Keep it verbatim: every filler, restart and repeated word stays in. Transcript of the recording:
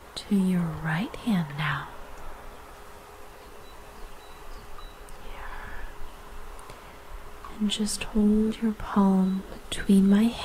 to your right hand now. And just hold your palm between my hands.